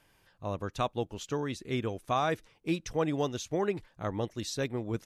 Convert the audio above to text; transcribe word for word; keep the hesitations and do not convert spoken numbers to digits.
All of our top local stories, eight oh five, eight twenty-one this morning, our monthly segment with